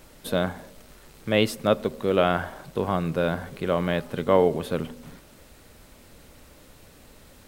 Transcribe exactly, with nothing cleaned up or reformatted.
meist natuke üle tuhande kilomeetri kaugusel.